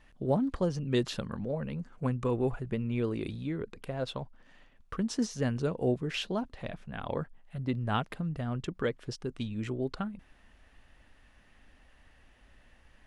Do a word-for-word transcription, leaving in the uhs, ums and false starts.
One pleasant midsummer morning, when Bobo had been nearly a year at the castle, Princess Zenza overslept half an hour and did not come down to breakfast at the usual time.